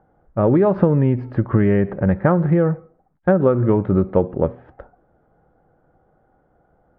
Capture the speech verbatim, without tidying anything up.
Uh, we also need to create an account here, and let's go to the top left.